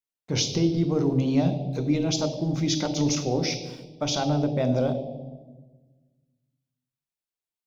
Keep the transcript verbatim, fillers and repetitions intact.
Castell i baronia havien estat confiscats als Foix, passant a dependre